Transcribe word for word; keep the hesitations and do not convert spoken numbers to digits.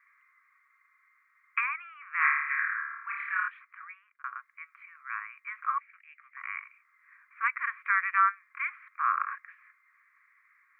Any vector which goes three up and two right is also equal to A. So I could have started on this box